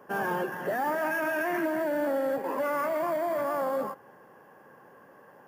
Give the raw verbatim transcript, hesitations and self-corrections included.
كانوا